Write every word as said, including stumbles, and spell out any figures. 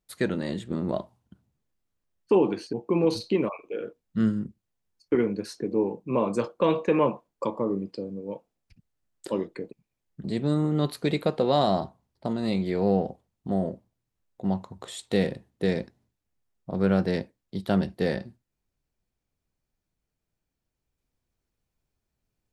つけるね、自分は。そうです。僕も好きなんでうん。作るんですけど、まあ若干手間かかるみたいのはあるけど。自分の作り方は、玉ねぎをもう細かくして、で、油で炒めて、